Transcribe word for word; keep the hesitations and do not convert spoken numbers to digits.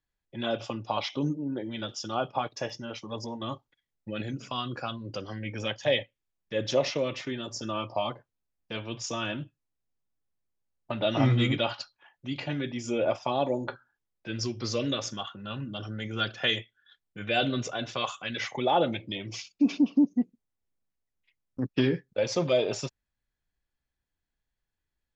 innerhalb von 'n paar Stunden, irgendwie nationalparktechnisch oder so, ne, wo man hinfahren kann. Und dann haben wir gesagt: „Hey, der Joshua Tree Nationalpark, der wird's sein.“ Und dann haben wir Mhm. gedacht: „Wie können wir diese Erfahrung denn so besonders machen“, ne? Und dann haben wir gesagt: „Hey, wir werden uns einfach eine Schokolade mitnehmen.“ Okay. Weißt du, weil es ist